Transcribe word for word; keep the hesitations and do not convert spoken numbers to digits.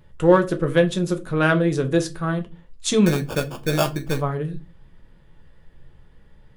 Towards the prevention of calamities of this kind, two minutes will not be provided.